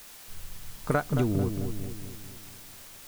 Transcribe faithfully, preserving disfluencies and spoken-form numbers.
กระยูด